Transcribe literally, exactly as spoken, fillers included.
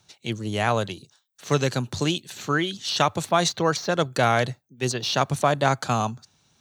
a reality. For the complete free Shopify store setup guide, visit shopify dot com